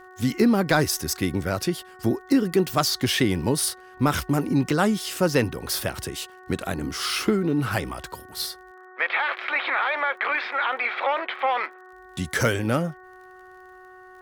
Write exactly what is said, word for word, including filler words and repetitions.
Wie immer geistesgegenwärtig, wo irgendwas geschehen muss, macht man ihn gleich versendungsfertig mit einem schönen Heimatgruß. Mit herzlichen Heimatgrüßen an die Front von... Die Kölner